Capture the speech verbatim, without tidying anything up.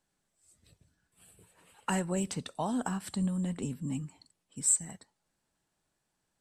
"I waited all afternoon and evening," he said.